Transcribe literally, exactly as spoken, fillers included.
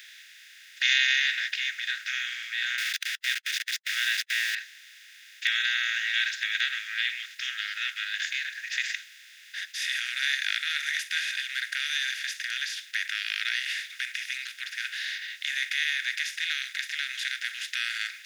Bien, aquí mirando ya tiempos festivales que, que van a llegar este verano, porque hay un montón, la verdad, para elegir, es difícil. Sí, ahora, ahora la verdad que está el mercado de, de festivales petado, ahora hay veinticinco por ciudad. ¿Y de qué, de qué estilo, qué estilo de música te gusta?